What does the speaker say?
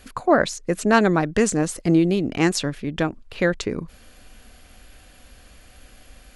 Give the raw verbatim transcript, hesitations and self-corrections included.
Of course, it's none of my business, and you needn't answer if you don't care to.